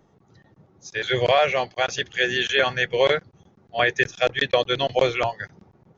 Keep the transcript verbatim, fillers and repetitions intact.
Ses ouvrages, en principe rédigés en hébreu, ont été traduits dans de nombreuses langues.